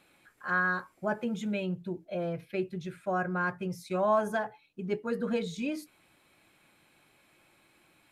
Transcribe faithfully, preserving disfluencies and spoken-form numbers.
A o atendimento é feito de forma atenciosa e depois do registro